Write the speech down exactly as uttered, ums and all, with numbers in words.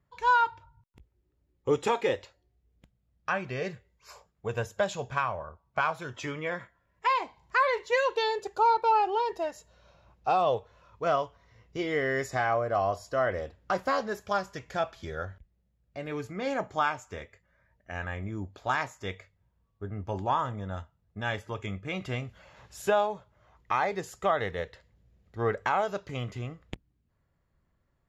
Cup! Who took it? I did. With a special power. Bowser Junior Hey, how did you get into Carbo Atlantis? Oh, well, here's how it all started. I found this plastic cup here, and it was made of plastic. And I knew plastic wouldn't belong in a nice-looking painting, so I discarded it, threw it out of the painting,